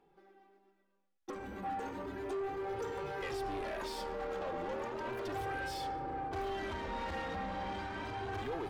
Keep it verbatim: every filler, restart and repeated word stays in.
S B S, a world of difference. You're with